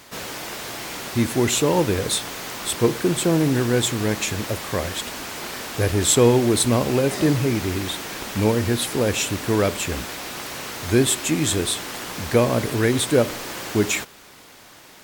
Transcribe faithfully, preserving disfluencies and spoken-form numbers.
He foresaw this, spoke concerning the resurrection of Christ, that his soul was not left in Hades, nor his flesh to corruption. This Jesus God raised up, which